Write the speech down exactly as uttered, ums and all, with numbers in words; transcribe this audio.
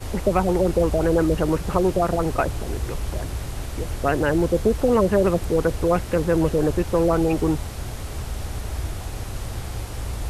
ehkä vähän luonteeltaan enemmän semmoista, että halutaan rankaista nyt jostain, jostain näin. Mutta nyt ollaan selvästi otettu askel semmoiseen, että nyt ollaan niin kuin